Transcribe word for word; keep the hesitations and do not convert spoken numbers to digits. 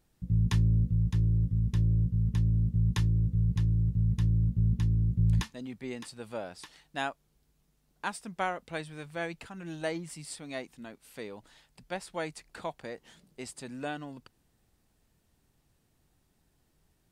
Then you'd be into the verse. Now, Aston Barrett plays with a very kind of lazy swing eighth note feel. The best way to cop it is to learn all the